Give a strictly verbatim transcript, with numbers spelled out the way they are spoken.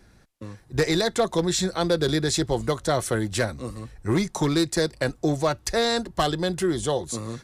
Mm. The Electoral Commission, under the leadership of Doctor Aferijan, mm-hmm. recollated and overturned parliamentary results mm-hmm.